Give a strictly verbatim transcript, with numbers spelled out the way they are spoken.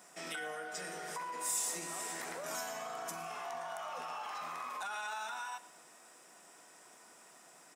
your defeat.